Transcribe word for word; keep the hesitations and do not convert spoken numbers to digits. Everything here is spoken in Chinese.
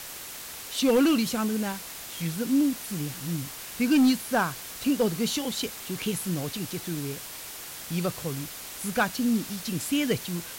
小楼里向头呢，全是母子两人。这个儿子啊，听到这个消息就开始脑筋急转弯。伊不考虑自家今年已经三十九，